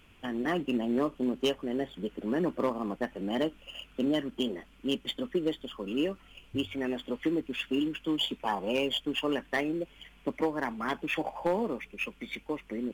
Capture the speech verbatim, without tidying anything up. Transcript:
ανάγκη να νιώθουν ότι έχουν ένα συγκεκριμένο πρόγραμμα κάθε μέρα και μια ρουτίνα. Η επιστροφή δε στο σχολείο, η συναναστροφή με τους φίλους τους, οι παρέες τους, όλα αυτά είναι το πρόγραμμά τους, ο χώρος τους, ο φυσικός που είναι